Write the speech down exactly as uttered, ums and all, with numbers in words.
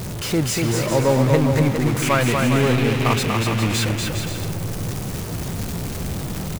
Kids here, although many people would find it nearly impossible to do so.